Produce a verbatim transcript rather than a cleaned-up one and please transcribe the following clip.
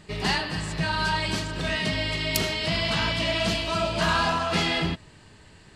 And the sky is gray.